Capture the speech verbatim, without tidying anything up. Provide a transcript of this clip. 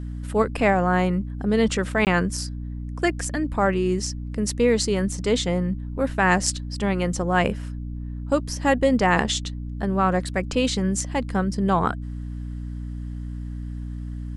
Fort Caroline, A Miniature France, Cliques and Parties, Conspiracy and Sedition were fast stirring into life. Hopes had been dashed, and wild expectations had come to naught.